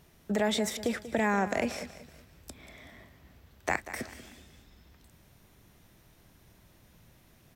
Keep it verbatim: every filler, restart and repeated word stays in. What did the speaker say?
dražet v těch právech. Tak.